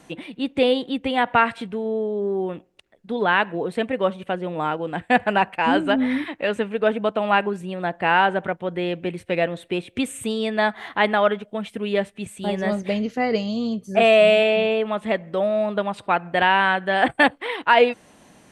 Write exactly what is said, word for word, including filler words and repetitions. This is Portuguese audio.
E tem, e tem a parte do, do lago. Eu sempre gosto de fazer um lago na, na casa. Uhum. Eu sempre gosto de botar um lagozinho na casa para poder eles pegarem uns peixes. Piscina. Aí na hora de construir as Faz umas piscinas, bem diferentes, assim. é umas redondas, umas quadradas. Aí